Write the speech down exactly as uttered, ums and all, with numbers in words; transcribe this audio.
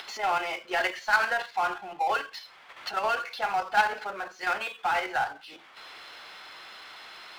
Di Alexander von Humboldt, Troll chiamò tali formazioni paesaggi.